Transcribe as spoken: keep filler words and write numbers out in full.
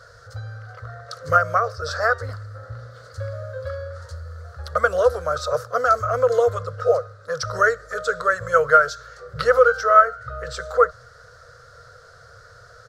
My mouth is happy. I'm in love with myself. I'm, I'm, I'm in love with the pork. It's great. It's a great meal, guys. Give it a try. It's a quick